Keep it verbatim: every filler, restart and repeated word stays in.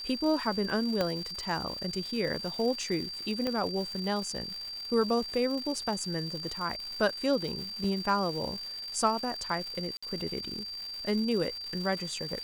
People have been unwilling to tell and to hear the whole truth even about Wolfe and Nelson, who were both favorable specimens of the type, but Fielding, the infallible, saw that type in its quiddity, and knew it and registered it